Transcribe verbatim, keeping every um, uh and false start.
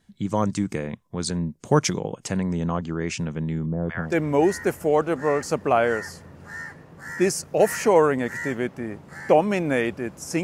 Yvonne Duque was in Portugal attending the inauguration of a new maritime... The most affordable suppliers. This offshoring activity dominated